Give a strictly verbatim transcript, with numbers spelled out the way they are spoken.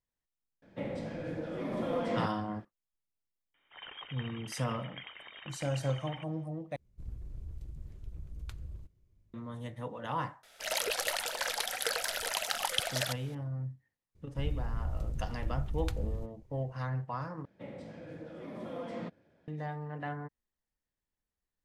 À, ừm, sợ sợ sợ không không không cái mà nhận hậu ở đó à? Tôi thấy ờ, tôi thấy bà cả ngày bán thuốc cũng khô khan quá, đang đang